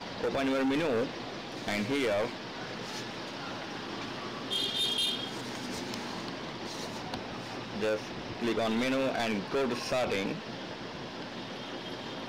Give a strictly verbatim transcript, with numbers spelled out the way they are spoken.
Open your menu and here just click on menu and go to setting.